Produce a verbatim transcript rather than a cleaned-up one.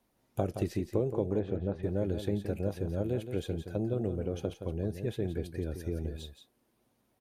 Participó en congresos nacionales e internacionales presentando numerosas ponencias e investigaciones.